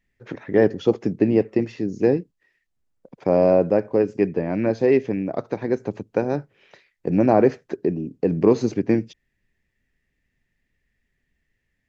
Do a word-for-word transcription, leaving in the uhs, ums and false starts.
في الحاجات وشفت الدنيا بتمشي ازاي. فده كويس جدا. يعني انا شايف ان اكتر حاجه استفدتها ان انا عرفت ال- البروسيس بتمشي